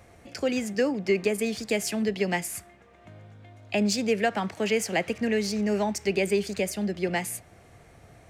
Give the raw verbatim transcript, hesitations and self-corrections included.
électrolyse d'eau ou de gazéification de biomasse. Engie développe un projet sur la technologie innovante de gazéification de biomasse.